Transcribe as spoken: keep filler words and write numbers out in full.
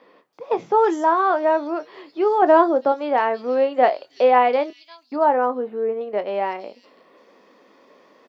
That is so loud. You're ru- you are the one who told me that I'm ruining the A I, then you are the one who's ruining the A I.